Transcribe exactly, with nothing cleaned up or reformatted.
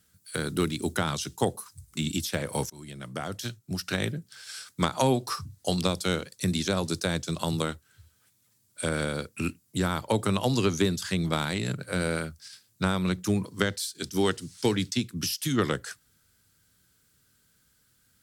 uh, door die Occase kok, die iets zei over hoe je naar buiten moest treden. Maar ook omdat er in diezelfde tijd een ander, uh, ja, ook een andere wind ging waaien. Uh, namelijk toen werd het woord politiek bestuurlijk